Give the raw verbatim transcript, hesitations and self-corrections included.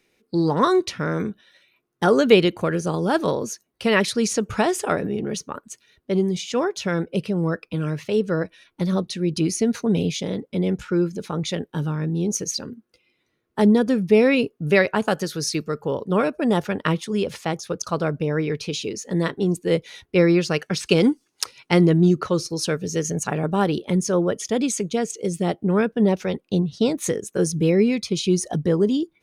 Long-term, elevated cortisol levels can actually suppress our immune response. But in the short term, it can work in our favor and help to reduce inflammation and improve the function of our immune system. Another very, very, I thought this was super cool. Norepinephrine actually affects what's called our barrier tissues. And that means the barriers like our skin and the mucosal surfaces inside our body. And so what studies suggest is that norepinephrine enhances those barrier tissues' ability